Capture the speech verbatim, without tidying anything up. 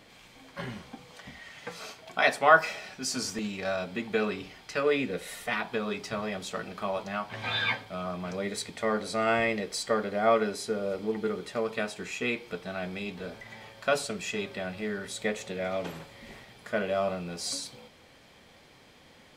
Hi, it's Mark. This is the uh, Big Billy Tilly, the Fat Billy Tilly, I'm starting to call it now. Uh, my latest guitar design. It started out as a little bit of a Telecaster shape, but then I made the custom shape down here, sketched it out, and cut it out on this